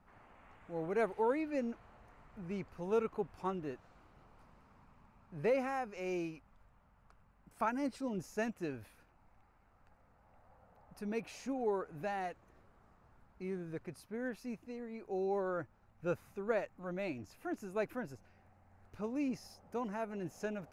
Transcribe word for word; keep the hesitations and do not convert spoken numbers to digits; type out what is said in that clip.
or whatever, or even the political pundit, they have a financial incentive to make sure that either the conspiracy theory or the threat remains. For instance, like for instance, police don't have an incentive